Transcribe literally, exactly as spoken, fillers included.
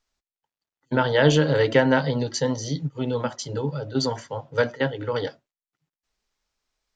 Du mariage avec Anna Innocenzi, Bruno Martino a deux enfants, Walter et Gloria.